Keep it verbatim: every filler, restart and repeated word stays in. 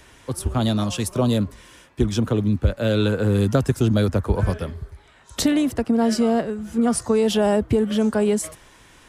odsłuchania na naszej stronie pielgrzymka lubin kropka p l dla tych, którzy mają taką ochotę. Czyli w takim razie wnioskuję, że pielgrzymka jest